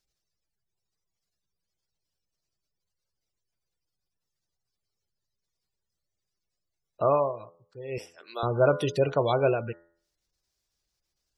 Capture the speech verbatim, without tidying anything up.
اه اوكي. ما جربتش تركب عجلة قبل؟